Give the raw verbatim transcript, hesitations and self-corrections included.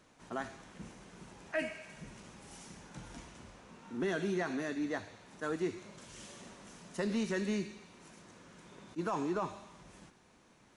来，哎，没有力量，没有力量，再回去，前踢前踢，移动移动。